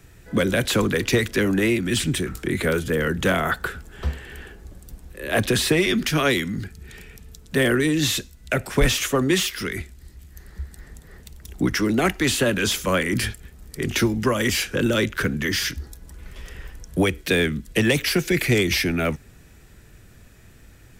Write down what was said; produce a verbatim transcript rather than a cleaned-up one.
Well, that's how they take their name, isn't it? Because they are dark. At the same time, there is a quest for mystery, which will not be satisfied in too bright a light condition. With the electrification of